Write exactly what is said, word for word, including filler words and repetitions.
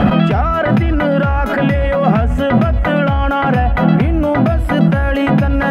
चार दिन राख ले हस बतलाना रे इनू बस तली तन